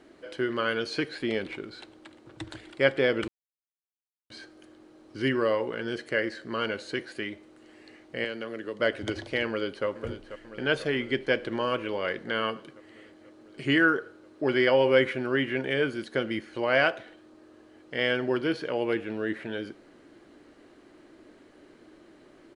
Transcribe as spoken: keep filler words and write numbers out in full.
two minus sixty inches. You have to have at least zero, in this case minus sixty. And I'm going to go back to this camera that's open. And that's how you get that to modulate. Now, here where the elevation region is, it's going to be flat. And where this elevation region is,